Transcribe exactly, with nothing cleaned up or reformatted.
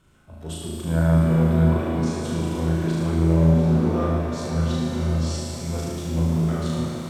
A postupně několik měsíců člověk vystavoval, že jsme přijít s investičním bankou Krasku.